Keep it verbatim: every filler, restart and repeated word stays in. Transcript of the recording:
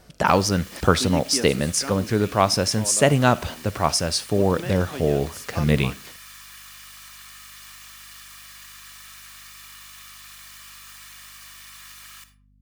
thousand personal statements going through the process and setting up the process for their whole committee.